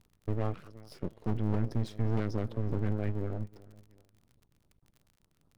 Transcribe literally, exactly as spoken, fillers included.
وقت کدورتی چیزی ازتون بده نگیرند.